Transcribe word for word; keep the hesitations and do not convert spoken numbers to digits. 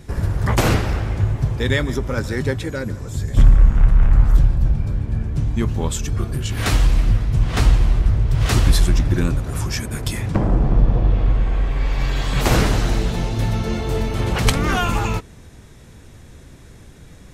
Teremos o prazer de atirar em vocês. Eu posso te proteger. Eu preciso de grana para fugir daqui.